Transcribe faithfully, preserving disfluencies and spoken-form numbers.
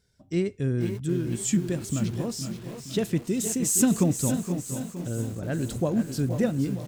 et euh, de Super Smash Bros qui a fêté ses cinquante ans, euh, voilà, le trois août dernier.